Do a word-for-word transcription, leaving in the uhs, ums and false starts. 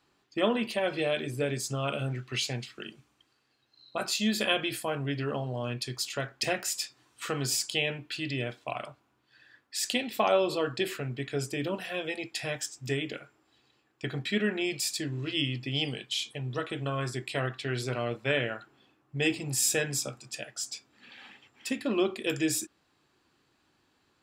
The only caveat is that it's not one hundred percent free. Let's use Abby Fine Reader Online to extract text from a scanned P D F file. Scanned files are different because they don't have any text data. The computer needs to read the image and recognize the characters that are there, making sense of the text. Take a look at this